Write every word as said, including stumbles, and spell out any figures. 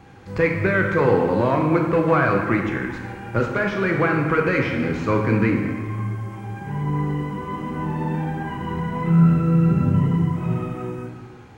take their toll along with the wild creatures, especially when predation is so convenient.